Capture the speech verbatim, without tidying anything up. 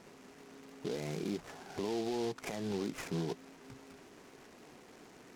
where its lower Kent Ridge Road.